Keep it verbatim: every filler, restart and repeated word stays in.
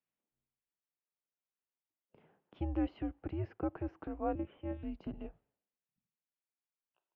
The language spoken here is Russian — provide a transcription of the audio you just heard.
киндер сюрприз как раскрывали все жители